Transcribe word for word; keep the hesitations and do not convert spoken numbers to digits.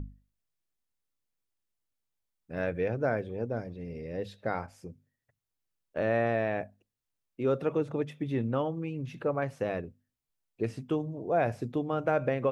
É verdade, verdade. É escasso. É... E outra coisa que eu vou te pedir, não me indica mais sério. Porque se tu, ué, se tu mandar bem, igual